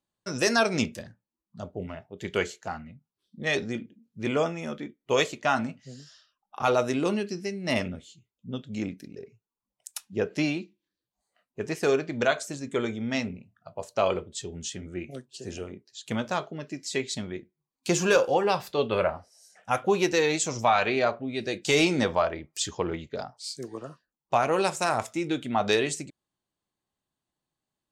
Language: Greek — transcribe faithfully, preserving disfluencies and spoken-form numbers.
δεν αρνείται να πούμε ότι το έχει κάνει. Ναι, δη, δηλώνει ότι το έχει κάνει, mm. αλλά δηλώνει ότι δεν είναι ένοχη. Not guilty, λέει. Γιατί, γιατί θεωρεί την πράξη της δικαιολογημένη από αυτά όλα που της έχουν συμβεί okay. στη ζωή της. Και μετά ακούμε τι της έχει συμβεί. Και σου λέω, όλο αυτό τώρα ακούγεται ίσως βαρύ, ακούγεται και είναι βαρύ ψυχολογικά. Σίγουρα. Παρ' όλα αυτά, αυτή η ντοκιμαντερίστικη